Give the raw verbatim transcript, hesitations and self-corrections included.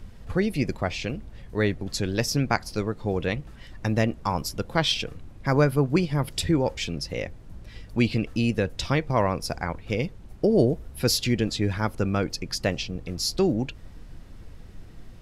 preview the question, we're able to listen back to the recording and then answer the question. However, we have two options here. We can either type our answer out here, or for students who have the Mote extension installed,